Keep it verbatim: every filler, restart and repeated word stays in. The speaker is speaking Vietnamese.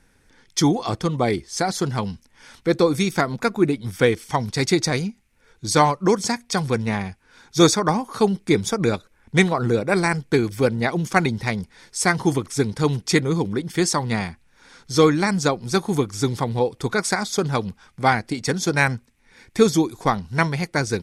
trú ở thôn bảy, xã Xuân Hồng, về tội vi phạm các quy định về phòng cháy chữa cháy. Do đốt rác trong vườn nhà, rồi sau đó không kiểm soát được, nên ngọn lửa đã lan từ vườn nhà ông Phan Đình Thành sang khu vực rừng thông trên núi Hùng Lĩnh phía sau nhà, rồi lan rộng ra khu vực rừng phòng hộ thuộc các xã Xuân Hồng và thị trấn Xuân An, thiêu rụi khoảng năm mươi héc ta rừng.